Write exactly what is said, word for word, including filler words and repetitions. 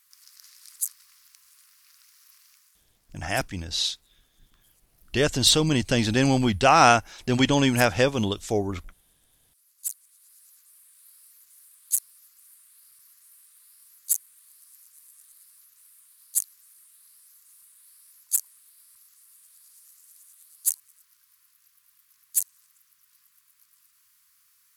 and happiness. Death and so many things. And then when we die, then we don't even have heaven to look forward to.